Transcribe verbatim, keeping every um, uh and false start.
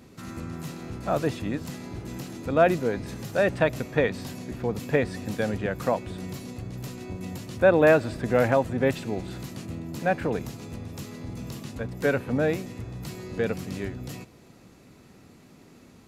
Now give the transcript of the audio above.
Oh, there she is. The ladybirds, they attack the pests before the pests can damage our crops. That allows us to grow healthy vegetables, naturally. That's better for me, better for you.